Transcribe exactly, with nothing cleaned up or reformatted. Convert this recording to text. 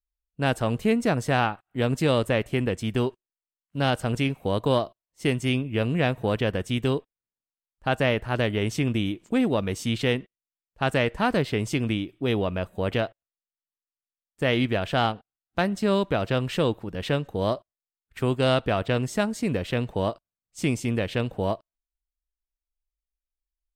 那从天降下仍旧在天的基督，那曾经活过现今仍然活着的基督，他在他的人性里为我们牺牲，他在他的神性里为我们活着。在语表上，斑鸠表征受苦的生活，雏鸽表征相信的生活，信心的生活。